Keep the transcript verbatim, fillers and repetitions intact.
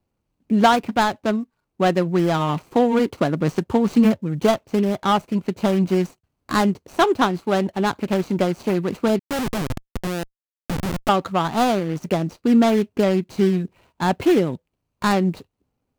like about them, whether we are for it, whether we're supporting it, we're rejecting it, asking for changes. And sometimes when an application goes through, which we're doing the bulk of our areas against, we may go to appeal. And